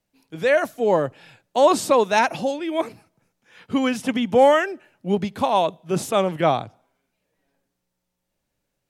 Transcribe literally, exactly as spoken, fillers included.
Therefore, also that Holy One who is to be born will be called the Son of God.